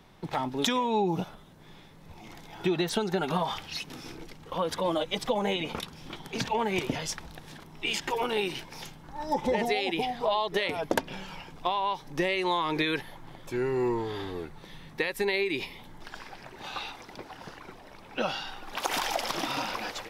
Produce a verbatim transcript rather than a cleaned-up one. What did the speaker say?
Pound blue. Dude. Dude, this one's gonna go. Oh, it's going. It's going eighty. He's going eighty, guys. He's going eighty. That's eighty all day. All day long, dude. Dude. That's an eighty. Oh, I got you,